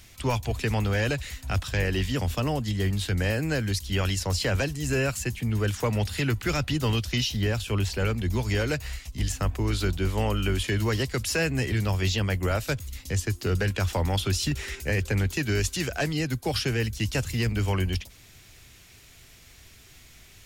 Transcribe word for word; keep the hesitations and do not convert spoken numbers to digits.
Victoire pour Clément Noël. Après les vires en Finlande il y a une semaine, le skieur licencié à Val d'Isère s'est une nouvelle fois montré le plus rapide en Autriche hier sur le slalom de Gurgel. Il s'impose devant le Suédois Jakobsen et le Norvégien McGrath. Et cette belle performance aussi est à noter de Steve Amier de Courchevel qui est quatrième devant le